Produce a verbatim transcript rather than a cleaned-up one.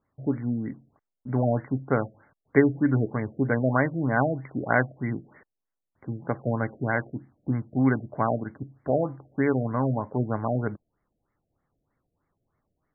de, de um artista ter sido reconhecido, ainda mais em arte, arte que a gente está falando aqui, arte, pintura de quadro, que pode ser ou não uma coisa mais